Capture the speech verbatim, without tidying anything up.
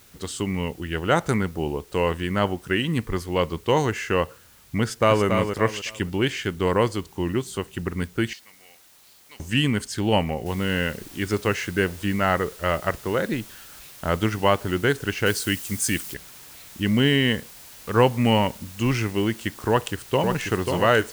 то сумно уявляти не було, то війна в Україні призвела до того, що ми стали, ми стали трошечки ближче до розвитку людства в кібернетичному. Ну, війни в цілому, вони, із-за того, що йде війна артилерій, дуже багато людей втрачають свої кінцівки. І ми робимо дуже великі кроки в тому, кроки що розвивається